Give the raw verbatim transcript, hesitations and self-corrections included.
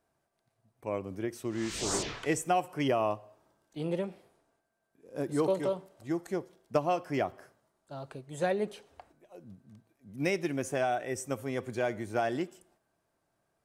Pardon, direkt soruyu soruyorum. Esnaf kıyağı. İndirim. Ee, yok yok. Yok yok. Daha kıyak. Daha kıyak. Güzellik. Nedir mesela esnafın yapacağı güzellik?